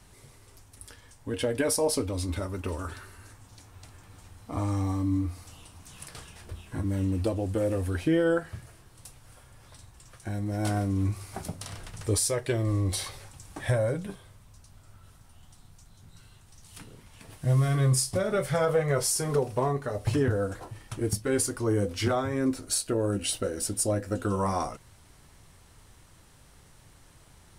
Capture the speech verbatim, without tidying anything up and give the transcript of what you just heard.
which I guess also doesn't have a door. Um, and then the double bed over here. And then the second head. And then instead of having a single bunk up here, it's basically a giant storage space. It's like the garage.